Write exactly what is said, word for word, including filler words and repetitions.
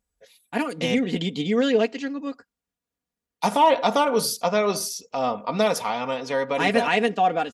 I don't. Did and, you did you did you really like The Jungle Book? I thought I thought it was I thought it was. Um, I'm not as high on it as everybody. I haven't I haven't thought about it